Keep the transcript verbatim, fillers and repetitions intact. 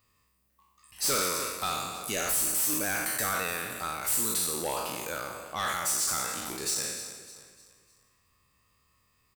So, um, yeah, I flew, flew back, got in, uh, flew into Milwaukee. Uh, our house is kind of equidistant.